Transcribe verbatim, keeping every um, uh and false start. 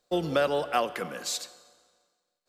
Metal Alchemist.